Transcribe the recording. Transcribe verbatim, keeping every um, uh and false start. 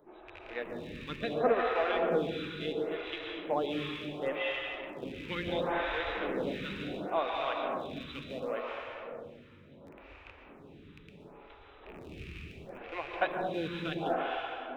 Man kan kind of refer to fighting him. Oh, nice. Come on,